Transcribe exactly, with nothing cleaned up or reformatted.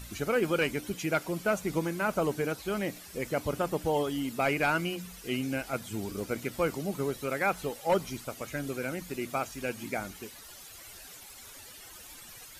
Dice, però io vorrei che tu ci raccontassi com'è nata l'operazione eh, che ha portato poi Bairami in azzurro, perché poi comunque questo ragazzo oggi sta facendo veramente dei passi da gigante.